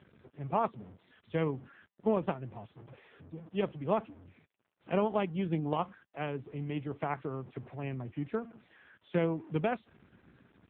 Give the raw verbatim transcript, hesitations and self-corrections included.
impossible. So, well, it's not impossible. You have to be lucky. I don't like using luck as a major factor to plan my future. So the best